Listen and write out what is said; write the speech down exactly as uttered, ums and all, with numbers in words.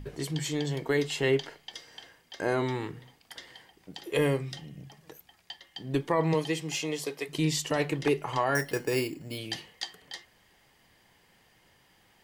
This machine is in great shape. Um, uh, the problem with this machine is that the keys strike a bit hard, that they the